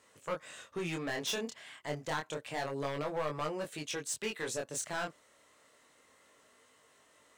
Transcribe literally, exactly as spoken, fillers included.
who you mentioned, and Doctor Catalona were among the featured speakers at this conference.